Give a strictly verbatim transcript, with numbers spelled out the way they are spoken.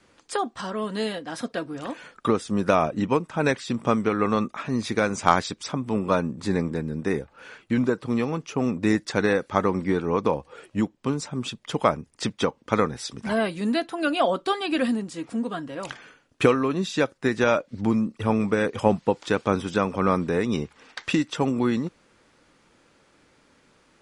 직접 발언에 나섰다고요? 그렇습니다. 이번 탄핵 심판 변론은 한 시간 사십삼 분간 진행됐는데요. 윤 대통령은 총 네 차례 발언 기회를 얻어 육 분 삼십 초간 직접 발언했습니다. 네, 윤 대통령이 어떤 얘기를 했는지 궁금한데요. 변론이 시작되자 문형배 헌법재판소장 권한대행이 피청구인이